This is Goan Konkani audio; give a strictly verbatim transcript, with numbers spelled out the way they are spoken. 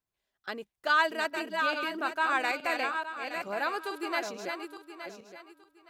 आनी काल रातीं गेटीर म्हाका आडायताले, घरा वचूंक दिनाशिल्ले.